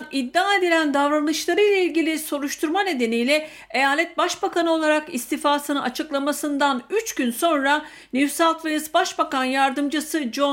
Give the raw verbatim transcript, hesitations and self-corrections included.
iddia edilen davranışları ile ilgili soruşturma nedeniyle eyalet başbakanı olarak istifasını açıklamasından üç gün sonra New South Wales Başbakan Yardımcısı John